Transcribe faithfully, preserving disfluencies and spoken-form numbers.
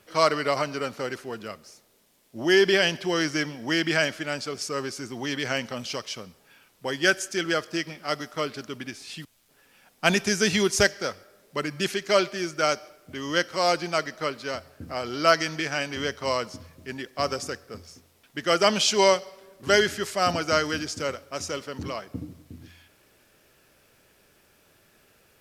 Cardiff with one hundred thirty-four jobs. Way behind tourism, way behind financial services, way behind construction. But yet still we have taken agriculture to be this huge. And it is a huge sector. But the difficulty is that the records in agriculture are lagging behind the records in the other sectors. Because I'm sure very few farmers are registered as self-employed.